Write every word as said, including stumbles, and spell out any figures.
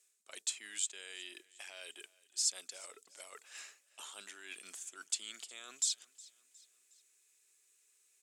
by Tuesday had sent out about one hundred thirteen cans.